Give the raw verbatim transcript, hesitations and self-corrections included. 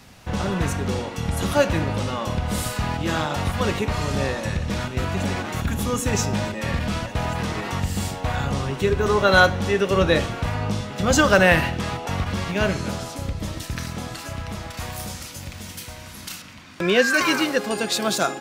あるんですけど、栄えてるのかな。いやー、ここまで結構ね、あのやってきたけど、不屈の精神でね、やってきたので、あのいけるかどうかなっていうところで、いきましょうかね。気があるんかな。宮地岳神社到着しました。